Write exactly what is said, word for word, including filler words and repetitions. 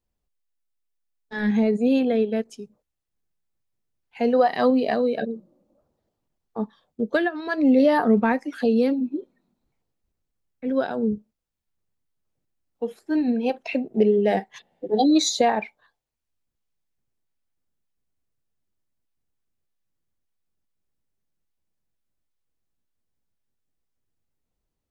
آه، هذه ليلتي. حلوة قوي قوي قوي. اه. وكل عموما اللي هي رباعات الخيام دي حلوة قوي. خصوصا ان هي بتحب ال- بتغني الشعر.